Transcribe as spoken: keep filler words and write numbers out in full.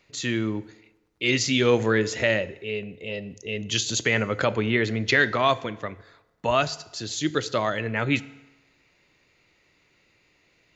to is he over his head in in in just a span of a couple years? I mean, Jared Goff went from bust to superstar, and now he's